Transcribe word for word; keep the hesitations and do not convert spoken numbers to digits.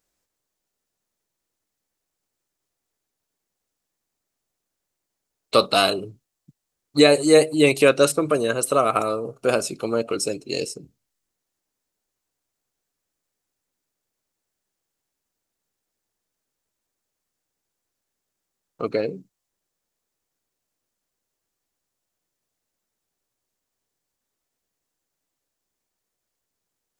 Total. ¿Y, y, y en qué otras compañías has trabajado? Pues así como de call center y eso. Ok.